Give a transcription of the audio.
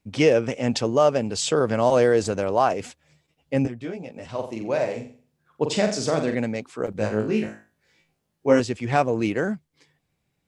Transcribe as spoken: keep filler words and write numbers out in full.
give and to love and to serve in all areas of their life, and they're doing it in a healthy way, well, chances are they're going to make for a better leader. Whereas if you have a leader